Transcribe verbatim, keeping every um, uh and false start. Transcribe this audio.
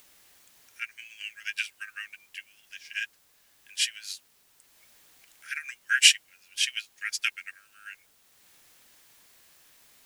at Home Alone where they just run around and do all this shit. And she was, I don't know where she was, but she was dressed up in armor and